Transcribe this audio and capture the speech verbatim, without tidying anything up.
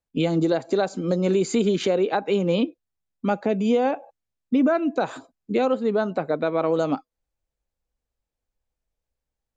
yang jelas-jelas menyelisihi syariat ini, maka dia dibantah. Dia harus dibantah, kata para ulama.